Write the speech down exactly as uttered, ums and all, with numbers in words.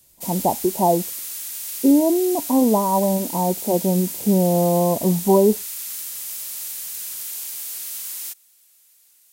comes up, because in allowing our children to voice